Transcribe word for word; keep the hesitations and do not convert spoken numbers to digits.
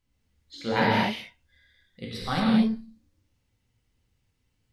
Slash, it's fine.